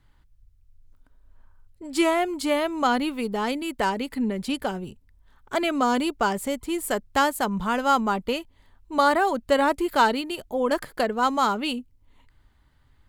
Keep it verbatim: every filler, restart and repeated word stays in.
જેમ જેમ મારી વિદાયની તારીખ નજીક આવી અને મારી પાસેથી સત્તા સંભાળવા માટે મારા ઉત્તરાધિકારીની ઓળખ કરવામાં આવી,